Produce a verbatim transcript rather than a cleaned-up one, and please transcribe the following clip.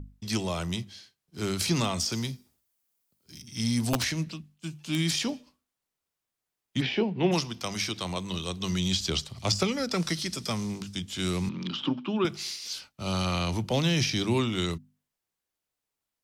делами, э, финансами. И, в общем-то, и все. И все. Ну, может быть, там еще там одно, одно министерство. Остальное там какие-то там, так сказать, структуры, э, выполняющие роль